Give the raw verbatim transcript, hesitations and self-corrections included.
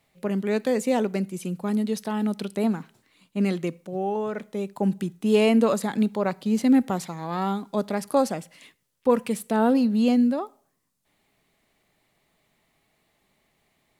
Por ejemplo, yo te decía, a los veinticinco años yo estaba en otro tema, en el deporte, compitiendo, o sea, ni por aquí se me pasaban otras cosas, porque estaba viviendo